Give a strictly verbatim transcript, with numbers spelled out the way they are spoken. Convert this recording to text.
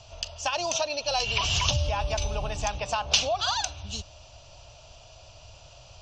सारी होशियारी निकल आएगी। क्या क्या तुम लोगों ने सैम के साथ बोल?